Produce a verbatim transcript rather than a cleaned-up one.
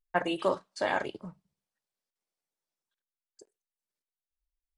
Rico, será rico.